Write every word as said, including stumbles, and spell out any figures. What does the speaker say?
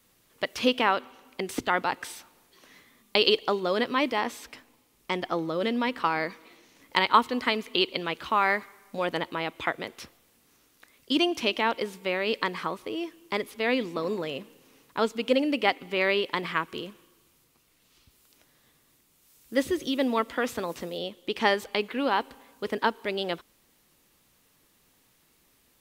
but takeout and Starbucks. I ate alone at my desk and alone in my car, and I oftentimes ate in my car more than at my apartment. Eating takeout is very unhealthy, and it's very lonely. I was beginning to get very unhappy. This is even more personal to me because I grew up with an upbringing of